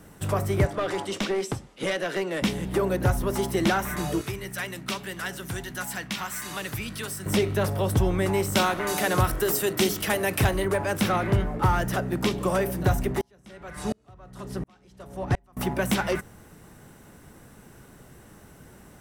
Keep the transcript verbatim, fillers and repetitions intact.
Spaß dir jetzt mal richtig brichst, Herr der Ringe, Junge, das muss ich dir lassen. Du ähnelst einen Goblin, also würde das halt passen. Meine Videos sind sick, das brauchst du mir nicht sagen. Keiner macht es für dich, keiner kann den Rap ertragen. Art hat mir gut geholfen, das gebe ich ja selber zu. Aber trotzdem war ich davor einfach viel besser als